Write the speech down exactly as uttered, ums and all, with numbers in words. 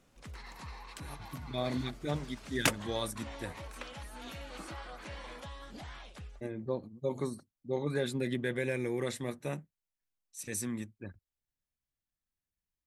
Bağırmaktan gitti yani. Boğaz gitti. Yani dokuz dokuz yaşındaki bebelerle uğraşmaktan sesim gitti.